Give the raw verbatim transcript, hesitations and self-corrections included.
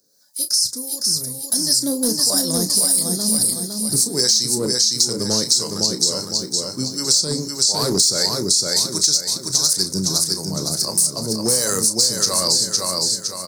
Extraordinary. And there's no one quite like it. Before we actually went to the mics on, as it were, we, we were saying, we were saying, I was saying, I was saying, people just, people just lived in London all my life. I'm, I'm aware of some trials, trials, trials.